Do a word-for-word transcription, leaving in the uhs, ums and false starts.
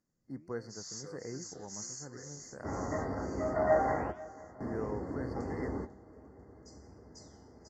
Y pues entonces me dice, hey hijo, vamos a salir, me dice, a... Y yo, pues ok.